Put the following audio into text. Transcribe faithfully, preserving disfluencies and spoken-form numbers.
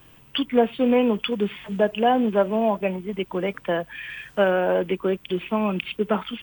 toute la semaine autour de cette date-là, nous avons organisé des collectes, euh, des collectes de sang un petit peu partout